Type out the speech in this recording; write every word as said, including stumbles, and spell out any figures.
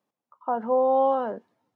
ขอโทษ